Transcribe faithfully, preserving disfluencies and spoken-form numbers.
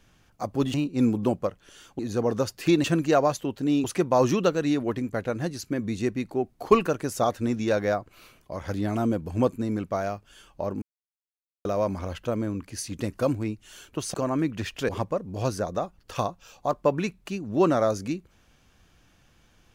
Opposition in मुद्दों पर जबरदस्त थी। नेशन की आवाज़ तो उतनी, उसके बावजूद अगर ये वोटिंग पैटर्न है जिसमें बीजेपी को खुल करके साथ नहीं दिया गया और हरियाणा में बहुमत नहीं मिल पाया और अलावा महाराष्ट्र में उनकी सीटें कम हुई, तो इकोनॉमिक डिस्ट्रेस वहाँ पर बहुत ज़्यादा था और पब्लिक की वो नाराज़गी